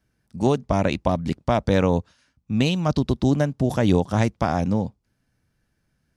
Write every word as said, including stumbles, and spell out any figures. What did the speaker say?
good para i-public pa, pero may matututunan po kayo kahit paano.